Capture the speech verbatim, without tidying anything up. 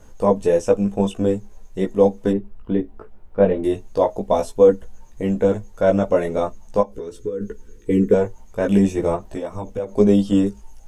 तो आप जैसे अपने फ़ोन में एक ब्लॉक पे क्लिक करेंगे तो आपको पासवर्ड इंटर करना पड़ेगा। तो आप पासवर्ड इंटर कर लीजिएगा। तो यहाँ पे आपको देखिए